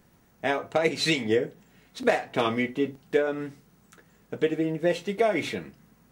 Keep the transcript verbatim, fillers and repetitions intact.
outpacing you. It's about time you did um, a bit of an investigation.